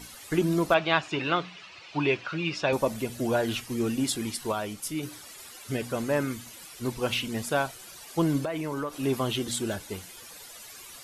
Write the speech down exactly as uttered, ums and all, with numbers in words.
Plume nous pas assez lente pour l'écrit, ça yo pas bien courage pour yo lire sur l'histoire Haïti, mais quand même nous prenons ça pour nous bailler l'autre l'évangile sur la terre.